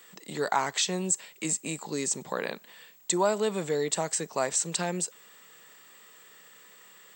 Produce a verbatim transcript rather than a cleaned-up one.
your actions is equally as important. Do I live a very toxic life sometimes?